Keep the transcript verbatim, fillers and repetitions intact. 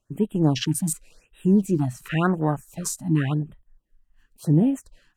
Wikingerschusses hielt sie das Fernrohr fest in der Hand. Zunächst